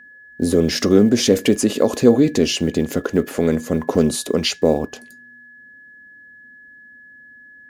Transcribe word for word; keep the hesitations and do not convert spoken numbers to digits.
Sundström beschäftigt sich auch theoretisch mit den Verknüpfungen von Kunst und Sport.